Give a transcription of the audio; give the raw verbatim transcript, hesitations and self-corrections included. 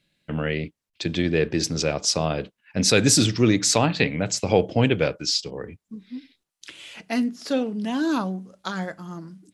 memory to do their business outside. And so this is really exciting. That's the whole point about this story. Mm-hmm. And so now our um,